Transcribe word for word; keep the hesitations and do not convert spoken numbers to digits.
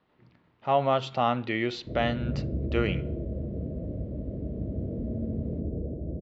How much time do you spend doing?